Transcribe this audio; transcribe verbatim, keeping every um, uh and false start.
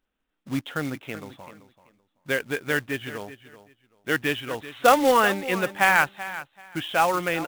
we turn the candles on. They're, they're, they're digital. They're digital. Someone in the past who shall remain